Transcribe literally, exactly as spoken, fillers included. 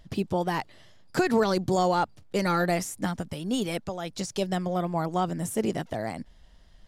people that could really blow up in artists. Not that they need it, but like just give them a little more love in the city that they're in.